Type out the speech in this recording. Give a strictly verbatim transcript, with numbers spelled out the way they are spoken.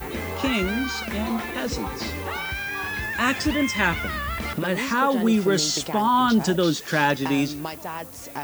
kings and peasants. Accidents happen, but how we respond to those tragedies